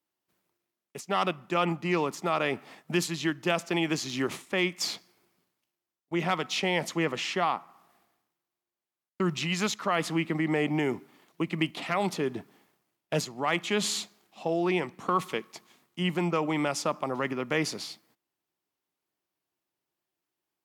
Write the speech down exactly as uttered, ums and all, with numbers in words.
It's not a done deal. It's not a, this is your destiny, this is your fate. We have a chance, we have a shot. Through Jesus Christ, we can be made new. We can be counted as righteous, holy, and perfect, even though we mess up on a regular basis.